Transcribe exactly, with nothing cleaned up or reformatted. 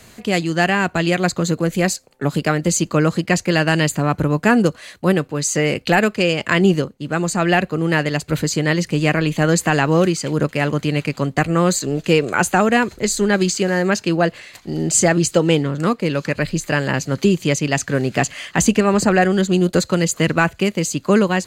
que ayudara a paliar las consecuencias, lógicamente, psicológicas que la Dana estaba provocando. Bueno, pues eh, claro que han ido y vamos a hablar con una de las profesionales que ya ha realizado esta labor y seguro que algo tiene que contarnos, que hasta ahora es una visión además que igual mm, se ha visto menos, ¿no?, que lo que registran las noticias y las crónicas. Así que vamos a hablar unos minutos con Esther Vázquez, es psicóloga,